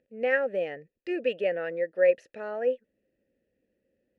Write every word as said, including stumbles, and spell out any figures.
Now then, do begin on your grapes, Polly.